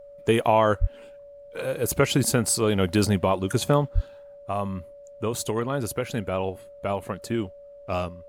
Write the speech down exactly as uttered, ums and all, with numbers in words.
They are, especially since you know Disney bought Lucasfilm, um, those storylines, especially in Battle Battlefront two, um,